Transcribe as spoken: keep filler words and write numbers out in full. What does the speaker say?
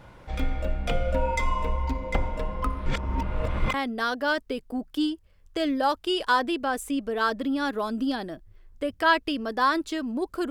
नागा ते कुकी ते लौह्‌की आदिबासी बरादरियां रौंह्‌दियां न ते घाटी मदान च मुक्ख